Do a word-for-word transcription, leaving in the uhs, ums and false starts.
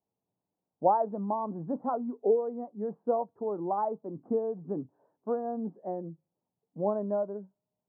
Wives and moms, is this how you orient yourself toward life and kids and friends and one another?